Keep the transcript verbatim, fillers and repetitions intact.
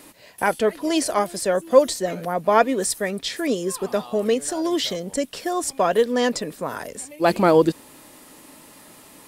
after a police officer approached them while Bobby was spraying trees with a homemade solution to kill spotted lanternflies. Like my older